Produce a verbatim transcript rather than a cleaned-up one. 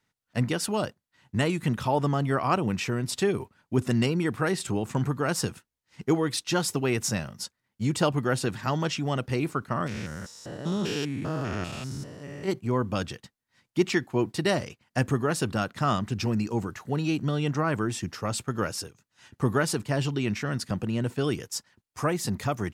And guess what? Now you can call them on your auto insurance too with the Name Your Price tool from Progressive. It works just the way it sounds. You tell Progressive how much you want to pay for car insurance. Hit your budget. Get your quote today at Progressive dot com to join the over twenty-eight million drivers who trust Progressive. Progressive Casualty Insurance Company and Affiliates. Price and coverage.